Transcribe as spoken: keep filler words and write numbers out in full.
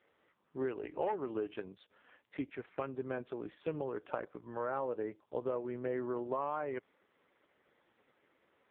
Really, all religions teach a fundamentally similar type of morality, although we may rely